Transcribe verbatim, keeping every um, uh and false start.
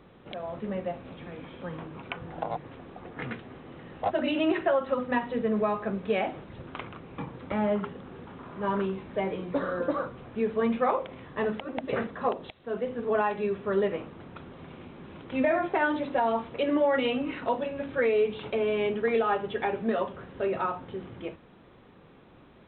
So I'll do my best to try to explain. So good evening, fellow Toastmasters, and welcome guests. As Nami said in her beautiful intro, I'm a food and fitness coach, so this is what I do for a living. If you've ever found yourself in the morning opening the fridge and realize that you're out of milk, so you opt to skip